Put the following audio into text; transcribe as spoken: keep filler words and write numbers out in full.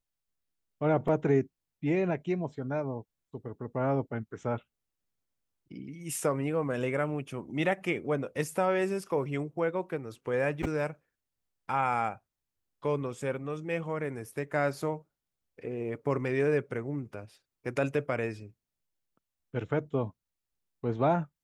Hola, Patri. Bien, aquí emocionado, súper preparado para empezar. Listo, amigo, me alegra mucho. Mira que, bueno, esta vez escogí un juego que nos puede ayudar a conocernos mejor, en este caso, eh, por medio de preguntas. ¿Qué tal te parece? Perfecto. Pues va,